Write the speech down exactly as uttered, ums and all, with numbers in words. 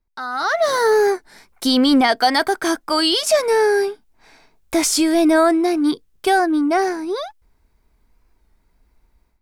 あら、君なかなかかっこいいじゃない。年上の女に興味ない？